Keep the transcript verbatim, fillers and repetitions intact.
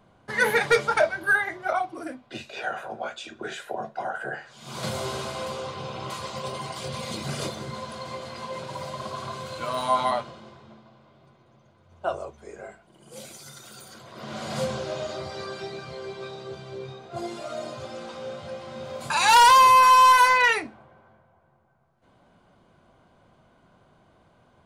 Is that the Green Goblin? Be careful what you wish for, Parker. God. Hello, Peter.